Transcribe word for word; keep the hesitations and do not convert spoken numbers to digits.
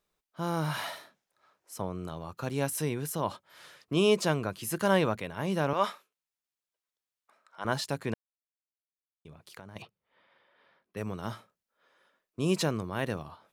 はあ、そんなわかりやすい嘘、兄ちゃんが気づかないわけないだろ。話したくないは聞かない。でもな、兄ちゃんの前では